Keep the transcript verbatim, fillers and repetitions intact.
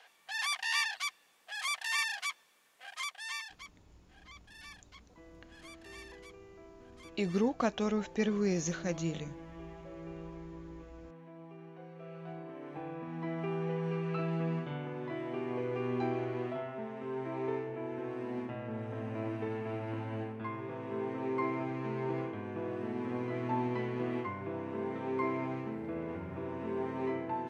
Игру, которую впервые заходили.